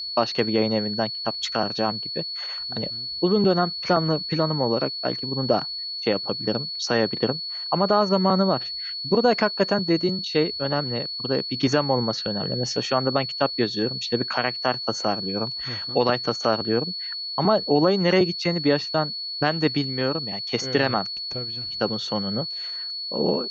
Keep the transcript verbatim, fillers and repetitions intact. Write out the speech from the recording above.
başka bir yayın evinden kitap çıkaracağım gibi. Hı Hani hı. uzun dönem planlı planım olarak belki bunu da şey yapabilirim, sayabilirim. Ama daha zamanı var. Burada hakikaten dediğin şey önemli. Burada bir gizem olması önemli. Mesela şu anda ben kitap yazıyorum. İşte bir karakter tasarlıyorum. Hı hı. Olay tasarlıyorum. Ama olayın nereye gideceğini bir açıdan ben de bilmiyorum yani Evet, kestiremem tabii canım. kitabın sonunu. O